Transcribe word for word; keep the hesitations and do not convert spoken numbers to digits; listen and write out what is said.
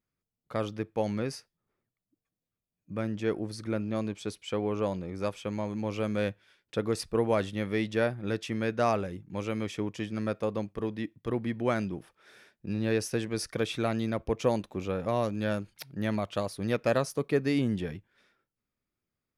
każdy pomysł będzie uwzględniony przez przełożonych. Zawsze ma, możemy czegoś spróbować, nie wyjdzie, lecimy dalej. Możemy się uczyć metodą prób i, prób i błędów. Nie jesteśmy skreślani na początku, że o nie, nie ma czasu. Nie teraz, to kiedy indziej.